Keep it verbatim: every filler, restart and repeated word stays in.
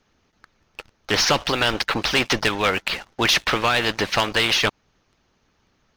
The supplement completed the work, which provided the foundation